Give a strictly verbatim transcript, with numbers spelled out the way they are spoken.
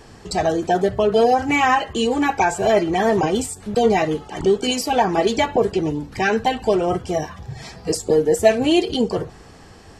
cucharaditas de polvo de hornear y una taza de harina de maíz Doña Areta. Yo utilizo la amarilla porque me encanta el color que da. Después de cernir, incorporo